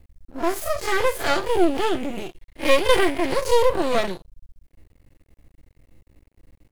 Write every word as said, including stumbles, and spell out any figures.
Bus చాలా సౌకర్యంగా ఉంటుంది. రెండు గంటల్లో చేరిపోయాను.